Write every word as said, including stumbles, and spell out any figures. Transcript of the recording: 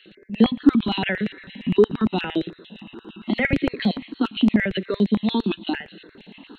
milk her bladder, move her bowels, and everything called suction her that goes along with that.